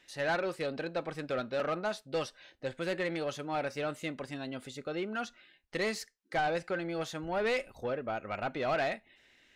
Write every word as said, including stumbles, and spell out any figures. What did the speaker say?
Será reducido un treinta por ciento durante dos rondas. dos. Después de que el enemigo se mueva recibirá un cien por ciento de daño físico de himnos. tres. Cada vez que un enemigo se mueve... Joder, va, va rápido ahora, ¿eh?